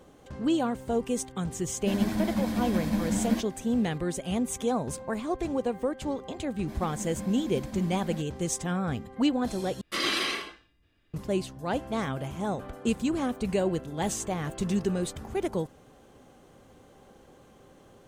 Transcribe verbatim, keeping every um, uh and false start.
We are focused on sustaining critical hiring for essential team members and skills, or helping with a virtual interview process needed to navigate this time. We want to let you in place right now to help. If you have to go with less staff to do the most critical